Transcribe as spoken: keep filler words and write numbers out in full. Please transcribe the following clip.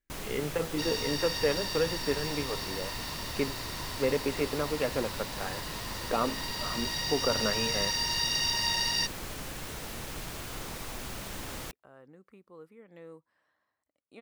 इन सब चीज़ों इन सब से ना थोड़ी सी चिढ़न भी होती है कि मेरे पीछे इतना कोई कैसे लग सकता है, काम हमको करना ही है। Uh, new people, if you're new,